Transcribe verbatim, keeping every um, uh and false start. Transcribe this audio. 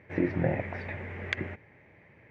is next.